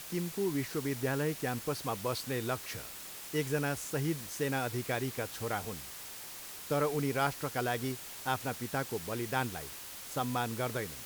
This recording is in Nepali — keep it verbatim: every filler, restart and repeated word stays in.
थिम्पू विश्वविद्यालय क्याम्पसमा बस्ने लक्ष्य एकजना सहिद सेना अधिकारीका छोरा हुन्, तर उनी राष्ट्रका लागि आफ्ना पिताको बलिदानलाई सम्मान गर्दैनन्।